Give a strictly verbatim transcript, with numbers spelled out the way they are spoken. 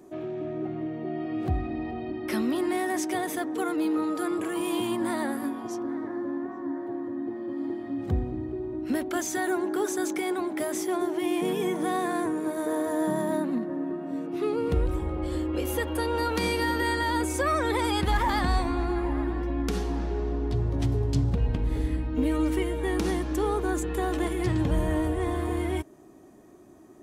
Caminé descalza por mi mundo en ruinas. Me pasaron cosas que nunca se olvidan. Mm, me hice tan amiga de la soledad. Me olvidé de todo hasta del ver.